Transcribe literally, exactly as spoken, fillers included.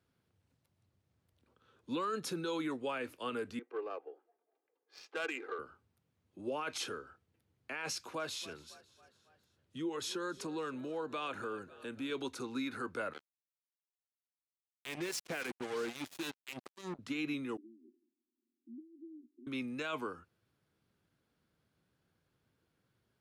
Learn to know your wife on a deeper level. Study her. Watch her. Ask questions. You are sure to learn more about her and be able to lead her better. In this category, you should include dating your wife. I mean, never.